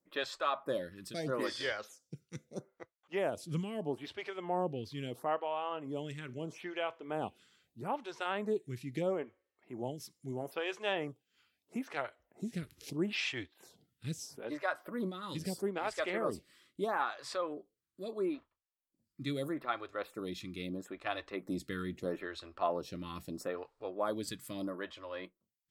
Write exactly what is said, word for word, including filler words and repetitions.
Just stop there. It's a trilogy. Yes. Yes, the marbles. You speak of the marbles. You know, Fireball Island, you only had one shoot out the mouth. Y'all designed it. If you go and he won't, we won't say his name. He's got he's got three shoots. That's, that's he's got three mouths. He's got three mouths. That's scary. Three yeah. So what we do every time with Restoration Game is we kind of take these buried treasures and polish them off and say, well, why was it fun originally?